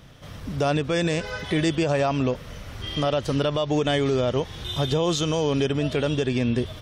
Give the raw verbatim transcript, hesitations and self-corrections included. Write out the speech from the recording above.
దానిపైనే టీడీపీ హయాంలో నారా చంద్రబాబు నాయుడు గారు హజ్ హౌస్ను నిర్మించడం జరిగింది.